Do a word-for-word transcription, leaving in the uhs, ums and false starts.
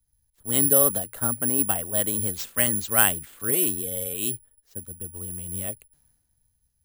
Swindled the company by letting his friends ride free, eh? Said the bibliomaniac.